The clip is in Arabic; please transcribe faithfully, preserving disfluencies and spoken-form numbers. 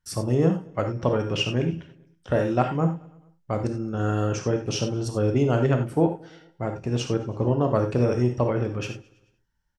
صينية، بعدين طبقة بشاميل، رق اللحمة، بعدين آه، شوية بشاميل صغيرين عليها من فوق، بعد كده شوية مكرونة، بعد كده ايه طبقة البشاميل.